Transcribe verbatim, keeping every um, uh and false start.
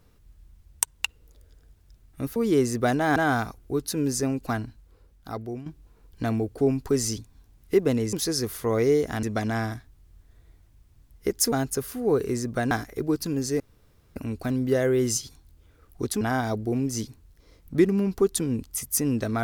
Fufu yɛ edziban a wotum dze nkwan, abom, na muoko mpo dzi. Ebɛn edziban nso dze frɔe edziban a etsew antsefo wɔ edziban a ebotum dze nkwan biara edzi. Wotum abom dzi. Binom mpo tum tsitsi no dɛmara.